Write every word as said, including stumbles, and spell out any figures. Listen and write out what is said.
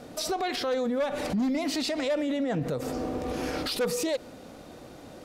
Достаточно большой, у него не меньше, чем эм элементов. Что все